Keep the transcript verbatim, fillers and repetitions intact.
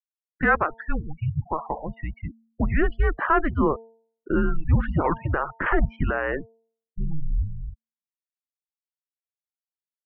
大家把退伍这句话好好学一学。我觉得其实他这个呃流水小儿推拿看起来，嗯，